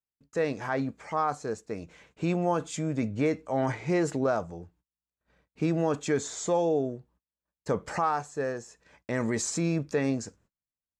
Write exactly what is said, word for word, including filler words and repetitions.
think, how you process things. He wants you to get on his level. He wants your soul to process and receive things